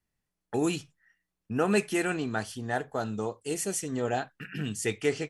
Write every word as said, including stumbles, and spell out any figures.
Uy, no me quiero ni imaginar cuando esa señora se queje